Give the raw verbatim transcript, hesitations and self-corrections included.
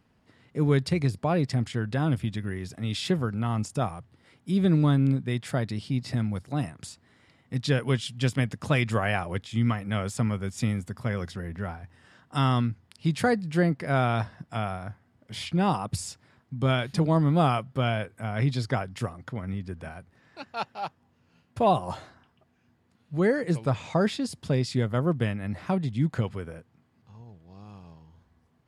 It would take his body temperature down a few degrees, and he shivered nonstop, even when they tried to heat him with lamps, it ju- which just made the clay dry out, which you might notice some of the scenes, the clay looks very dry. Um, he tried to drink uh, uh, schnapps but to warm him up, but uh, he just got drunk when he did that. Paul, where is the harshest place you have ever been, and how did you cope with it? Oh, wow.